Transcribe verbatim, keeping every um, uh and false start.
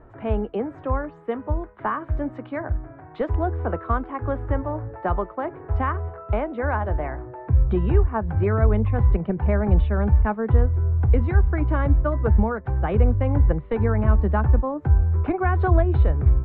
Paying in-store, simple, fast, and secure. Just look for the contactless symbol, double-click, tap, and you're out of there. Do you have zero interest in comparing insurance coverages? Is your free time filled with more exciting things than figuring out deductibles? Congratulations!